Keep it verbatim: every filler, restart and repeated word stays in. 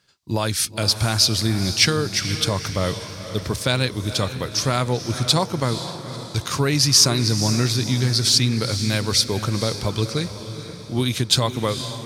life as pastors leading a church. We could talk about the prophetic. We could talk about travel. We could talk about the crazy signs and wonders that you guys have seen but have never spoken about publicly. We could talk about